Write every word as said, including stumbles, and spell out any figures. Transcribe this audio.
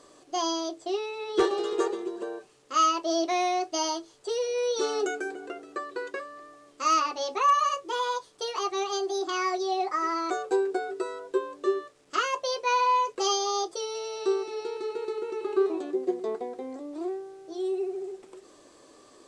birthday to you. Happy birthday to you. Happy birthday to ever Andy, how you are. Happy birthday to you.